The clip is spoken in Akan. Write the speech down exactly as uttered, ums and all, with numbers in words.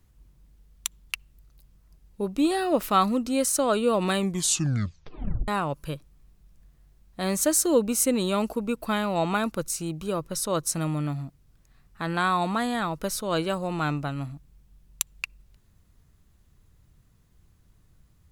Obiara wɔ fa ahodie sɛ ɔyɛ ɔman bi so ni a ɔpɛ. Ɛnsɛ sɛ obi si ne yɔnko bi kwan wɔ ɔman pɔtee bi a ɔpɛ sɛ ɔtena mu no ho, anaa ɔman a ɔpɛ sɛ ɔyɛ hɔ mamba no ho.